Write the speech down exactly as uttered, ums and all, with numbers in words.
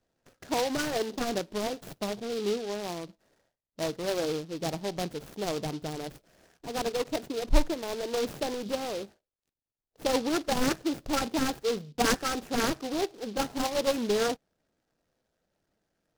coma and find a bright, sparkling new world. Like, really, we got a whole bunch of snow dumped on us. I gotta go catch me a Pokemon the nice sunny day. So we're back. This podcast is back on track with the holiday marathon.